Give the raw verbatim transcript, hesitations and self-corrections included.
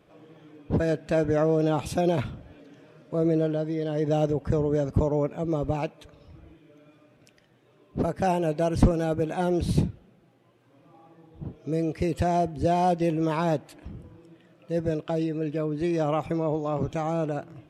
فيتبعون أحسنه ومن الذين إذا ذكروا يذكرون. أما بعد، فكان درسنا بالأمس من كتاب زاد المعاد لابن قيم الجوزية رحمه الله تعالى